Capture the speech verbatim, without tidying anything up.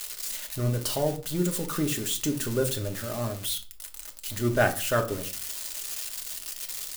and when the tall, beautiful creature stooped to lift him in her arms, she drew back sharply.